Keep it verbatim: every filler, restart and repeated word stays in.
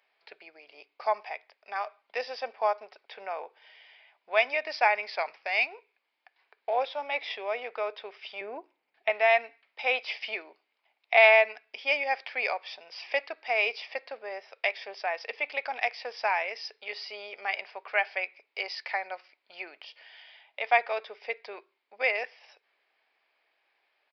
to be really compact. Now, this is important to know. When you're designing something, also make sure you go to View and then Page View. And here you have three options: fit to page, fit to width, actual size. If you click on actual size, you see my infographic is kind of huge. If I go to fit to width,